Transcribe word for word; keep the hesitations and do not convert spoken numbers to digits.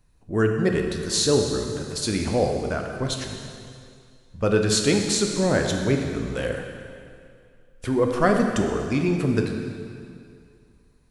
were admitted to the cell room at the City Hall without question. But a distinct surprise awaited them there. Through a private door leading from the